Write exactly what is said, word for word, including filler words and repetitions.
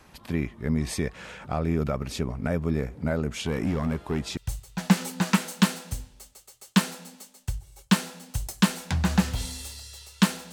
tri emisije, ali odabrat ćemo najbolje, najlepše i one koji će